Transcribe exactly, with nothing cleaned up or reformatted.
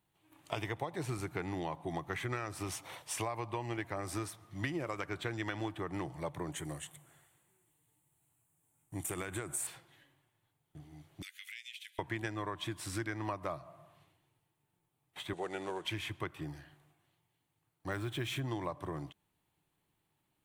Adică poate să zică nu acum, că și noi am zis, slavă Domnului că am zis, bine era dacă ziceam de mai multe ori nu la pruncii noștri. Înțelegeți? Dacă vrei niște copii nenorociți, zile numai da. Și te vor nenoroci și pe tine. Mai zice și nu la prunci.